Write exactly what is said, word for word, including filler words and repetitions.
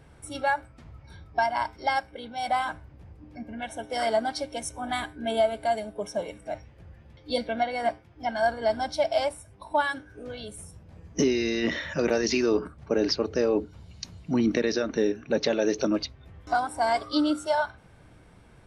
para la primera, el primer sorteo de la noche, que es una media beca de un curso virtual. Y el primer ganador de la noche es Juan Ruiz. Eh, agradecido por el sorteo, muy interesante la charla de esta noche. Vamos a dar inicio